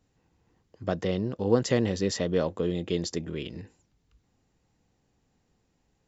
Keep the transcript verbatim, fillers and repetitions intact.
but then Owen Tan has this habit of going against the grain